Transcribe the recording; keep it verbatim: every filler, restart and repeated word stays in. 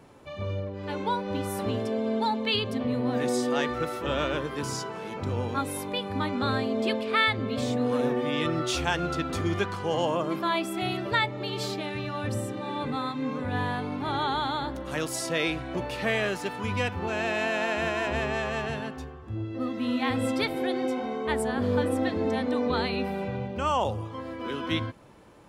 I won't be sweet, won't be demure. This I prefer, this I adore. I'll speak my mind, you can be sure. I'll be enchanted to the core. If I say, let me share your small umbrella, I'll say, who cares if we get wet? We'll be as different as a husband and a wife. No, we'll be